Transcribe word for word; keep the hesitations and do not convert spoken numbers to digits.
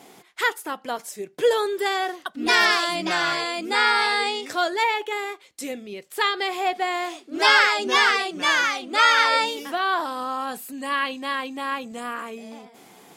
Hat's da Platz für Plunder? Nein, nein, nein. Kollegen, tun wir zusammenheben? Nein, nein, nein, nein. Was? Nein, nein, nein, nein.